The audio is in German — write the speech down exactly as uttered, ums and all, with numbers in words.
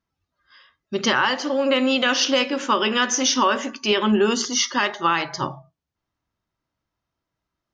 Mit der Alterung der Niederschläge verringert sich häufig deren Löslichkeit weiter.